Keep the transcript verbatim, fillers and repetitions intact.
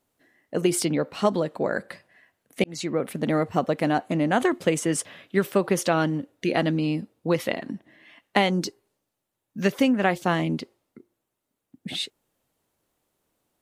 at least in your public work, things you wrote for the New Republic and, uh, and in other places, you're focused on the enemy within. And the thing that I find